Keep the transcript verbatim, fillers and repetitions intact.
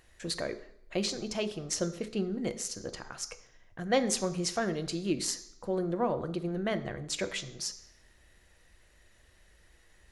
Troscope, patiently taking some fifteen minutes to the task, and then swung his phone into use, calling the roll and giving the men their instructions.